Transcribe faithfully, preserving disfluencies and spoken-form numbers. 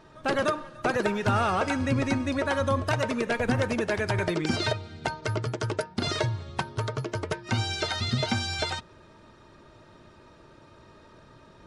తగదం తగదిమి దా దిందిమి దిందిమి తగదం తగదిమి తగ తగదిమి తగ తగదిమి.